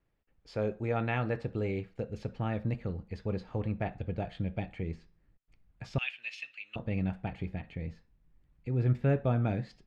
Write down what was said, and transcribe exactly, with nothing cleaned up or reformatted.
So we are now led to believe that the supply of nickel is what is holding back the production of batteries, aside from there simply not being enough battery factories. It was inferred by most,